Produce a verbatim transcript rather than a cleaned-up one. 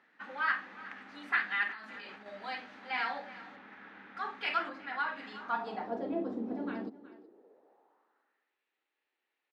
เพราะว่าพี่สั่งงานตอนสิบเอ็ดโมงเว้ยแล้วก็แกก็รู้ใช่ไหมว่าอยู่ดีตอนเย็นอ่ะเขาจะเรียกประชุมเขาจะมา